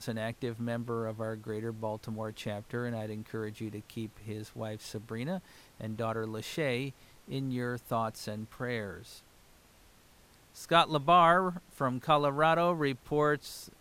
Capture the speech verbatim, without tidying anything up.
an active member of our Greater Baltimore chapter, and I'd encourage you to keep his wife Sabrina and daughter Lachey in your thoughts and prayers. Scott Labar from Colorado reports